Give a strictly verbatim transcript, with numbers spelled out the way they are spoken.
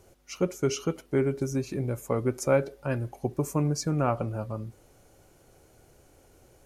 Schritt für Schritt bildete sich in der Folgezeit eine Gruppe von Missionaren heran.